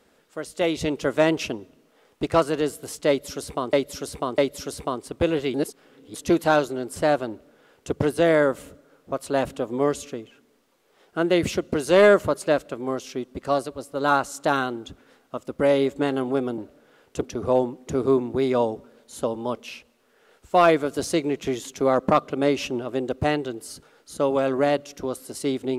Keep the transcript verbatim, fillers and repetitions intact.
for state intervention, because it is the state's, respons state's, respons state's responsibility since two thousand seven to preserve what's left of Moore Street. And they should preserve what's left of Moore Street because it was the last stand of the brave men and women to, to, whom, to whom we owe so much. Five of the signatories to our proclamation of independence, so well read to us this evening,